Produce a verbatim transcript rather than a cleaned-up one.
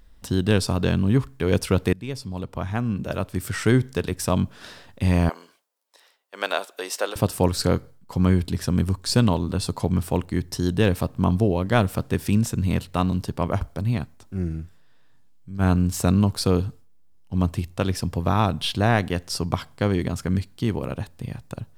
tidigare så hade jag nog gjort det. Och jag tror att det är det som håller på att hända. Att vi förskjuter liksom... Eh, jag menar, att istället för att folk ska komma ut liksom i vuxen ålder så kommer folk ut tidigare för att man vågar. För att det finns en helt annan typ av öppenhet. Mm. Men sen också, om man tittar liksom på världsläget så backar vi ju ganska mycket i våra rättigheter.